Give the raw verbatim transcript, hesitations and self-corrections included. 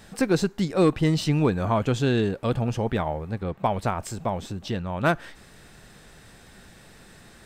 这个是第二篇新闻的哈，就是儿童手表那个爆炸自爆事件哦。那